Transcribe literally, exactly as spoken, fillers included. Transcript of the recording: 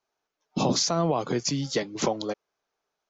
學生話佢知迎鳳梨